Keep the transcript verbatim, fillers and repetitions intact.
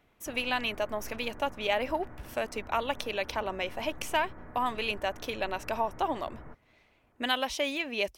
Så vill han inte att någon ska veta att vi är ihop, för typ alla killar kallar mig för häxa och han vill inte att killarna ska hata honom. Men alla tjejer vet